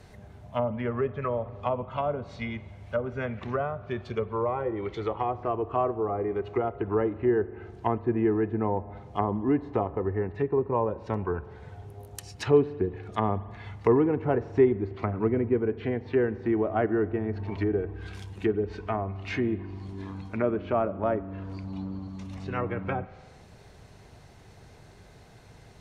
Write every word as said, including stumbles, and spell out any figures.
um, the original avocado seed that was then grafted to the variety, which is a Hass avocado variety that's grafted right here onto the original um, rootstock over here. And take a look at all that sunburn. It's toasted. Um, but we're going to try to save this plant. We're going to give it a chance here and see what Ivory Organics can do to give this um, tree another shot at life. So now we're going to bat